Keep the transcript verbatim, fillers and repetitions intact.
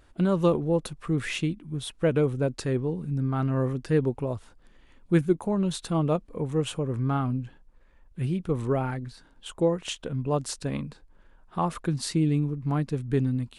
Another waterproof sheet was spread over that table in the manner of a tablecloth, with the corners turned up over a sort of mound, a heap of rags, scorched and blood-stained, half concealing what might have been an